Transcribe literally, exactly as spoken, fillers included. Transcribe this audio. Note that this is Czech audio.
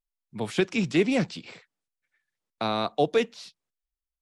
vo všetkých deviatich. A opäť